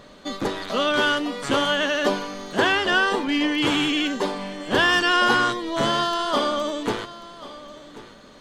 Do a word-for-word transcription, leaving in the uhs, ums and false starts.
For I'm tired and I'm weary and I'm